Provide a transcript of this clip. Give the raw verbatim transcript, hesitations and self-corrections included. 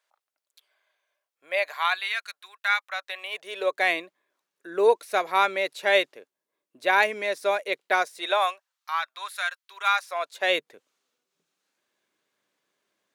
मेघालयक दूटा प्रतिनिधि लोकनि लोकसभामे छथि, जाहिमे सँ एकटा शिलॉङ्ग आ दोसर तुरा सँ छथि।